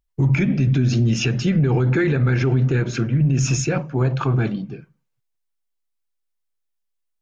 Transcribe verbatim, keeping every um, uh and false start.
Aucune des deux initiatives ne recueille la majorité absolue nécessaire pour être valide.